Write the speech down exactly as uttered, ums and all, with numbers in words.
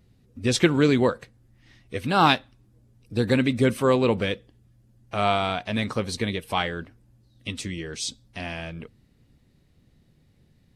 This could really work. If not, they're going to be good for a little bit, uh, and then Cliff is going to get fired in two years, and